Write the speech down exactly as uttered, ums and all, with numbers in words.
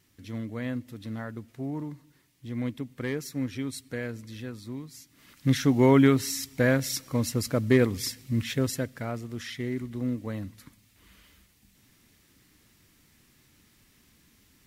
de unguento de nardo puro, de muito preço, ungiu os pés de Jesus, enxugou-lhe os pés com seus cabelos, encheu-se a casa do cheiro do unguento.